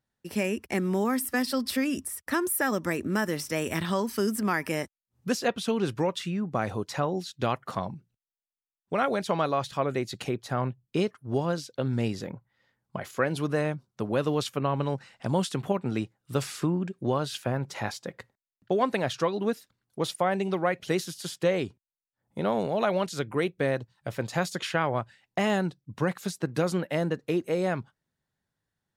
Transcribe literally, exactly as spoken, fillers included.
cake, and more special treats. Come celebrate Mother's Day at Whole Foods Market. This episode is brought to you by Hotels dot com. When I went on my last holiday to Cape Town, it was amazing. My friends were there, the weather was phenomenal, and most importantly, the food was fantastic. But one thing I struggled with was finding the right places to stay. You know, all I want is a great bed, a fantastic shower, and breakfast that doesn't end at eight a.m.